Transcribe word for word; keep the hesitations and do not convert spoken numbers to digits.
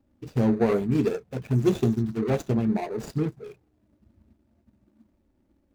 With no worry needed, it transitions into the rest of my model smoothly.